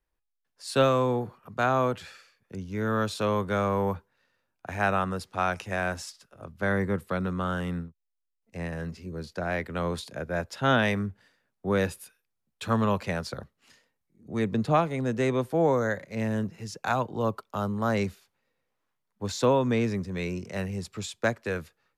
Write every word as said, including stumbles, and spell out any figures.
So, about a year or so ago, I had on this podcast a very good friend of mine, and he was diagnosed at that time with terminal cancer. We had been talking the day before, and his outlook on life was so amazing to me, and his perspective